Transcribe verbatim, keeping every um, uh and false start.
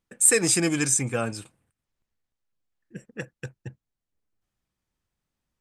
Sen işini bilirsin Kaan'cığım.